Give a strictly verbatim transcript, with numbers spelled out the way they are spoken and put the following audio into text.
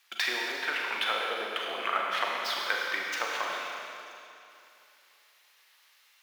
theoretisch unter Elektroneneinfang zu F B zerfallen.